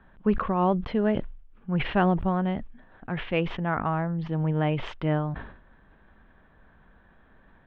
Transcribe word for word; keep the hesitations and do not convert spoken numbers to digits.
We crawled to it, we fell upon it, our face in our arms, and we lay still.